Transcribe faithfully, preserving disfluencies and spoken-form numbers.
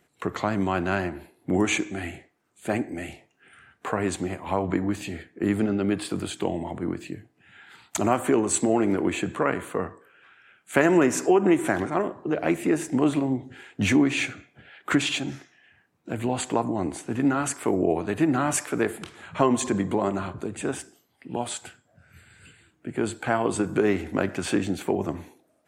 proclaim my name, worship me, thank me, praise me. I will be with you. Even in the midst of the storm, I'll be with you. And I feel this morning that we should pray for families, ordinary families. I don't, the atheist, Muslim, Jewish, Christian, they've lost loved ones. They didn't ask for war. They didn't ask for their homes to be blown up. They just lost because powers that be make decisions for them.